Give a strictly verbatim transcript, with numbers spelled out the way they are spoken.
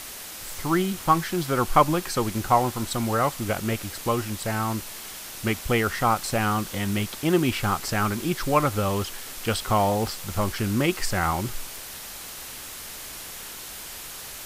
three functions that are public, so we can call them from somewhere else. We've got make explosion sound, make player shot sound, and make enemy shot sound, and each one of those just calls the function make sound.